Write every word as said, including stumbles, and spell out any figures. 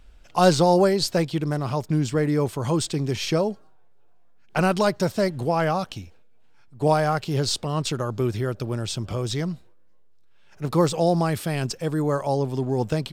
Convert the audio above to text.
As always, thank you to Mental Health News Radio for hosting this show. And I'd like to thank Guayaki. Guayaki has sponsored our booth here at the Winter Symposium. And of course, all my fans everywhere, all over the world, thank you